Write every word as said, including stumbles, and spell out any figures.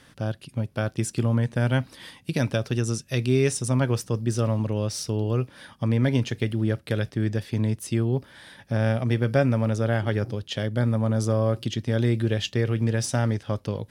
pár, vagy pár tíz kilométerre. Igen, tehát, hogy ez az egész, ez a megosztott bizalomról szól, ami megint csak egy újabb keletű definíció, amiben benne van ez a ráhagyatottság, benne van ez a kicsit ilyen légüres tér, hogy mire számíthatok.